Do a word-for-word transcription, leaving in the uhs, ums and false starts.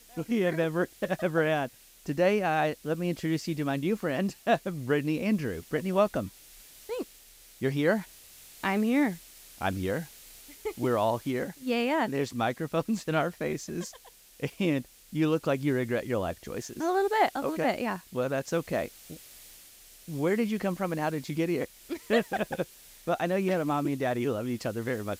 we have ever ever had. Today, uh, let me introduce you to my new friend, Brittany Andrew. Brittany, welcome. Thanks. You're here? I'm here. I'm here. We're all here. Yeah, yeah. There's microphones in our faces, and you look like you regret your life choices. A little bit, a okay. little bit, yeah. Well, that's okay. Where did you come from, and how did you get here? Well, I know you had a mommy and daddy who loved each other very much.